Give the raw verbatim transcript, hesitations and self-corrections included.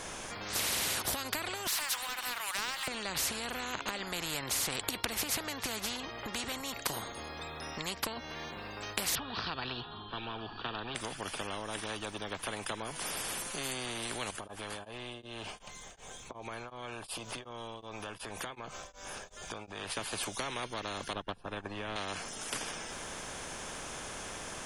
Juan Carlos es guarda rural en la Sierra Almeriense y precisamente allí vive Nico. Nico es un jabalí. Vamos a buscar a Nico porque a la hora que ella tiene que estar en cama. Y bueno, para que veáis más o menos el sitio donde él se encama, donde se hace su cama para, para pasar el día